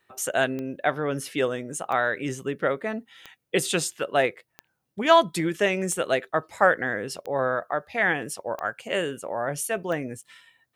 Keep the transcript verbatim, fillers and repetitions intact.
and everyone's feelings are easily broken. It's just that like we all do things that like our partners or our parents or our kids or our siblings